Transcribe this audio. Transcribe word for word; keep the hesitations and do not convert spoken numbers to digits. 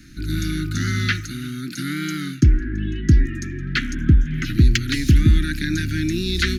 Everybody thought I can never need you.